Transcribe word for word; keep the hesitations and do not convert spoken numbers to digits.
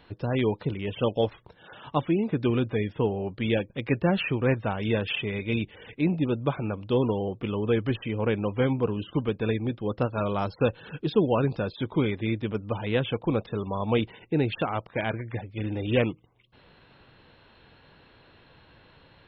tahay oo keliya shan qof. Afhayeenka dowladda Ethiopia Getachew Reda ayaa sheegay in dibadbax nabdoon oo bilowday bishii hore November uu isku bedelay mid wata qalalaasa, isagoo arrintaasi ku eedeeyay dibadbaxayaasha kuna tilmaamay inay shacabka argagax gelinayaan.